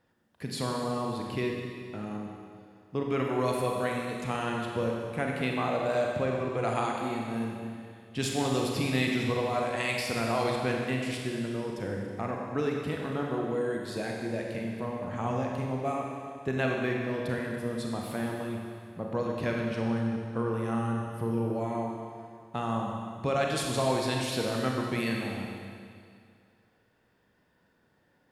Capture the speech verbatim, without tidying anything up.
concern when I was a kid. Um, a little bit of a rough upbringing at times, but kind of came out of that, played a little bit of hockey, and then just one of those teenagers with a lot of angst, and I'd always been interested in the military. I don't really can't remember where exactly that came from or how that came about. Didn't have a big military influence in my family. My brother Kevin joined early on for a little while. Um, but I just was always interested. I remember being uh,